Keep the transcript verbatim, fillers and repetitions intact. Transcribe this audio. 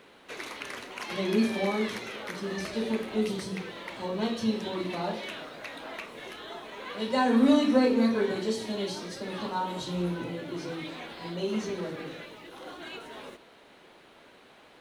And they reformed into this different entity called nineteen forty-five. They've got a really great record they just finished. It's going to come out in June, and it is an amazing record.